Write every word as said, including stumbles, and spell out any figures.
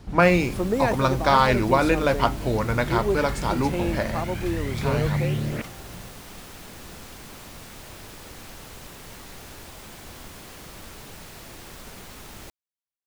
ไม่ออกกำลังกายหรือว่าเล่นอะไรผัดโผนนะครับเพื่อรักษารูปของแผลใช่ครับ